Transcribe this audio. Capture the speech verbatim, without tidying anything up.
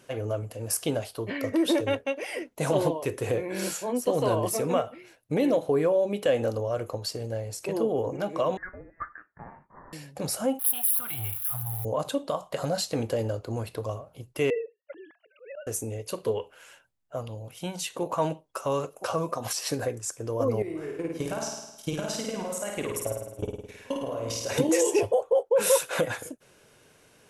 ないよなみたいな、好きな人だとしてもって思ってそう、て、うん、ほんとそうなんですよ。まそう。あ、目の保うん、養みたいなのはあるかもしれないですけそう、ど、なんかあんま、うん、うん、でも最近一人、あの、あ、ちょっと会って話してみたいなと思う人がいてですね、ちょっと、あの、品種を買う、買う、買うかもしれないんですけど、あの、おいえいえ、うん。東、東出昌大さんにお会いしたいんですよ。おお